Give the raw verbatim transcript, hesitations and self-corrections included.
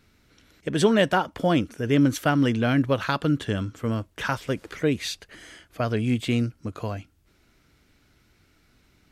It was only at that point that Eamon's family learned what happened to him from a Catholic priest, Father Eugene McCoy.